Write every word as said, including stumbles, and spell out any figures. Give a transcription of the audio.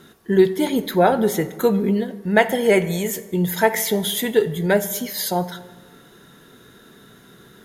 Le territoire de cette commune matérialise une fraction sud du Massif central.